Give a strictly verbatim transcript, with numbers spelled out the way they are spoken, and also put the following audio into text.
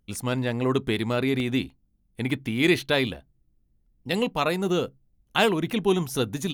Salesman ഞങ്ങളോട് പെരുമാറിയ രീതി എനിക്ക് തീരെ ഇഷ്ടായില്ല. ഞങ്ങൾ പറയുന്നത് അയാൾ ഒരിക്കൽ പോലും ശ്രദ്ധിച്ചില്ല.